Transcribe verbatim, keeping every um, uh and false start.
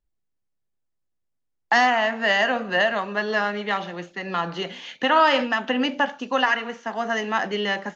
Eh, è vero, è vero, un bel- mi piace questa immagine, però è- ma per me è particolare questa cosa del, ma- del